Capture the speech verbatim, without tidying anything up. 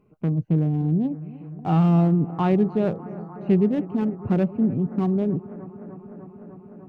Dolayısıyla yani. Amm, ayrıca çevirirken parasının insanların